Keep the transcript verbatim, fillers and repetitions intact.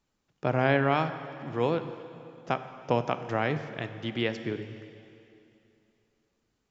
Pereira Road, Tak Toh Tuck Drive and D B S Building